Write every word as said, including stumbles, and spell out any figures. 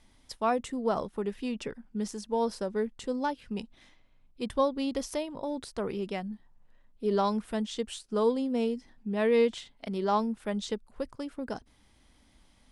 It's far too well for the future, Missus Bolsover, to like me. It will be the same old story again. A long friendship slowly made, marriage, and a long friendship quickly forgot.